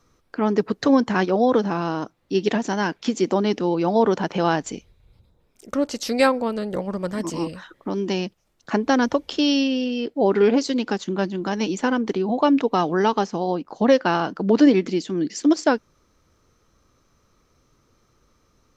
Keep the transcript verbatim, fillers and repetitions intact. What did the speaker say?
그런데 보통은 다 영어로 다 얘기를 하잖아. 키지, 너네도 영어로 다 대화하지. 그렇지. 중요한 거는 영어로만 어, 어. 하지. 그런데 간단한 터키어를 해주니까 중간중간에 이 사람들이 호감도가 올라가서 거래가, 그러니까 모든 일들이 좀 스무스하게